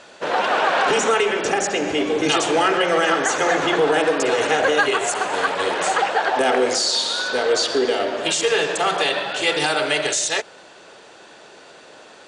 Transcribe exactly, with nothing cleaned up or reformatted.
He's not even testing people. He's no. just wandering around telling people randomly they have idiots. That was, that was screwed up. He should have taught that kid how to make a sex.